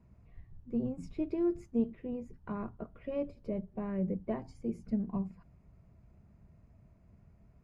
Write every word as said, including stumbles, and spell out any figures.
The Institute's degrees are accredited by the Dutch system of